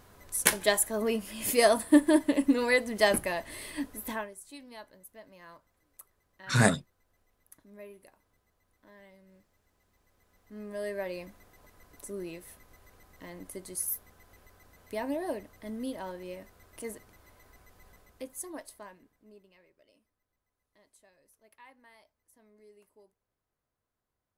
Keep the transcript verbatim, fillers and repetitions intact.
of Jessica leave me field. In the words of Jessica, this town has chewed me up and spit me out. Um, Hi. I'm ready to go. I'm, I'm really ready to leave and to just be on the road and meet all of you, because it's so much fun meeting everybody at shows. Like, I've met some really cool